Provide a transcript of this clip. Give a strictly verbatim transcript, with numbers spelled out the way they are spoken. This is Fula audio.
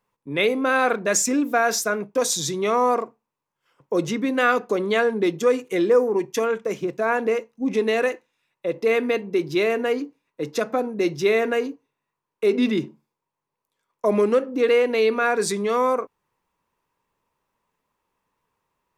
Neymar da Silva Santos Junior o jibina ko nyalde joy e lewru colta hitande ujunere e temedde jeenay e capanɗe jeenay e ɗiɗi. Omo noddire Neymar Junior